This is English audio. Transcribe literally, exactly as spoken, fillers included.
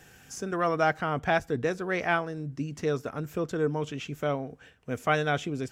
Cinderella dot com. Pastor Desiree Allen details the unfiltered emotion she felt when finding out she was